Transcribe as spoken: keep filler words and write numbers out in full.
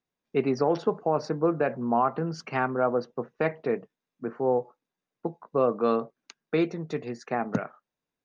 It is also possible that Martin's camera was perfected before Puchberger patented his camera.